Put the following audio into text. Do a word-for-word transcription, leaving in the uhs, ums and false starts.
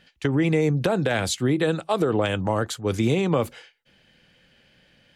to rename Dundas Street and other landmarks with the aim of